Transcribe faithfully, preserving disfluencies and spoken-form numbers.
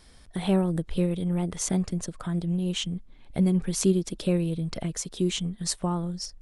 A herald appeared and read the sentence of condemnation, and then proceeded to carry it into execution as follows.